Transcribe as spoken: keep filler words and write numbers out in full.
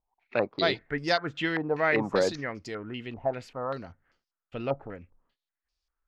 Thank you. Right, but that was during the Ryan Sessegnon deal, leaving Hellas Verona for Lokeren.